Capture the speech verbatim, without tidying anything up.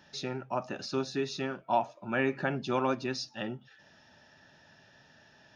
of the Association of American Geologists and